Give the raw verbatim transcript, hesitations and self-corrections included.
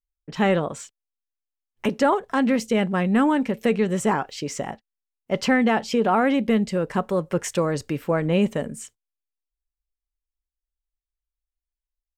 Titles. I don't understand why no one could figure this out, she said. It turned out she had already been to a couple of bookstores before Nathan's.